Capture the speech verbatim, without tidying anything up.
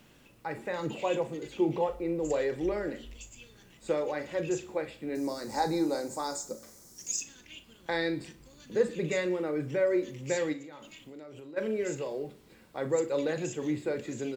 I found quite often that school got in the way of learning. So I had this question in mind, how do you learn faster? And this began when I was very, very young. When I was eleven years old, I wrote a letter to researchers in the